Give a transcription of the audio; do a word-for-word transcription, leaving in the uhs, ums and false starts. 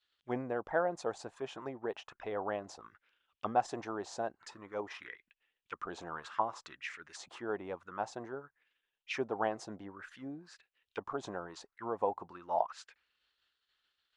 When their parents are sufficiently rich to pay a ransom, a messenger is sent to negotiate. The prisoner is hostage for the security of the messenger. Should the ransom be refused, the prisoner is irrevocably lost.